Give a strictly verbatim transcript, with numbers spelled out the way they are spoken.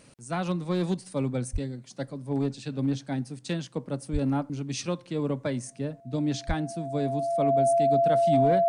Zarząd Województwa Lubelskiego, jak już tak odwołujecie się do mieszkańców, ciężko pracuje nad tym, żeby środki europejskie do mieszkańców województwa lubelskiego trafiły.